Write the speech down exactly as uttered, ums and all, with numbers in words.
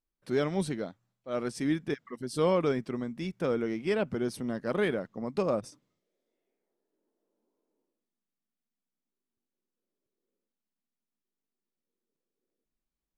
estudiar música, para recibirte de profesor o de instrumentista o de lo que quieras, pero es una carrera, como todas.